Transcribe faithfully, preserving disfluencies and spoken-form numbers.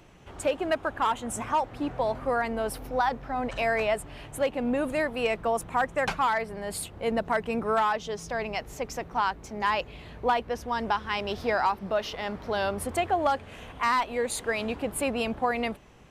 taking the precautions to help people who are in those flood-prone areas so they can move their vehicles, park their cars in this in the parking garages starting at six o'clock tonight, like this one behind me here off Bush and Plume. So take a look at your screen. You can see the important information